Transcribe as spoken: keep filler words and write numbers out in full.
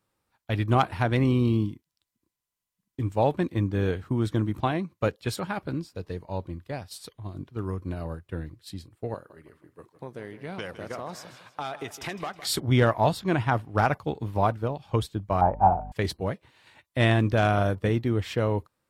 I did not have any involvement in the who was going to be playing, but just so happens that they've all been guests on The Rodent Hour during season four at Radio Free Brooklyn. Well, there you go. There That's go. awesome. Uh, it's ten bucks. We are also going to have Radical Vaudeville hosted by uh, Faceboy, and uh, they do a show